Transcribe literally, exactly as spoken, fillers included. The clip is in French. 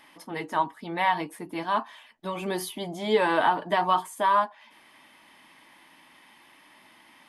on était en primaire, et cetera. Donc je me suis dit, heu, a d'avoir ça